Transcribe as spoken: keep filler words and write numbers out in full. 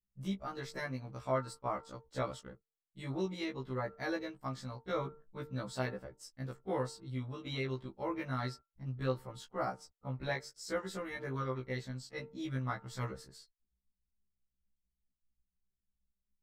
deep understanding of the hardest parts of JavaScript. You will be able to write elegant functional code with no side effects. And of course, you will be able to organize and build from scratch complex service-oriented web applications and even microservices.